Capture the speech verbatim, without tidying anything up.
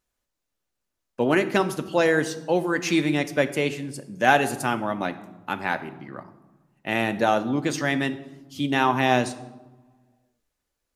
But when it comes to players overachieving expectations, that is a time where I'm like, I'm happy to be wrong. And uh, Lucas Raymond, he now has